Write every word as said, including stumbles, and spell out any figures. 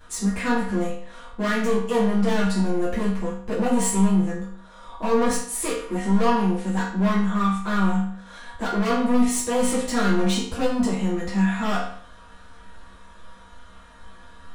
mechanically, winding in and out among the people, but never seeing them, almost sick with longing for that one half hour, that one brief space of time when she clung to him and her heart